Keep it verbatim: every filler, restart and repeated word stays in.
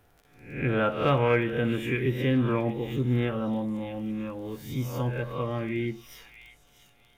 La parole est à Monsieur Étienne Blanc pour soutenir l'amendement numéro six cent quatre-vingt-huit.